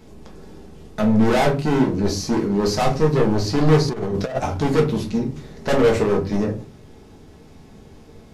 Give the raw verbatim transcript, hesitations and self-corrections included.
अंबिया की विसाते जब वसीले से होता है हकीकत उसकी तब नशर होती है।